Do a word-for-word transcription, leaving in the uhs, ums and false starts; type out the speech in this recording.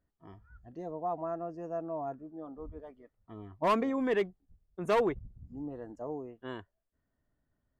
ate ko kwa mwana ozetha no atumio ndo twira kitu ombi umire nzauwe umire nzauwe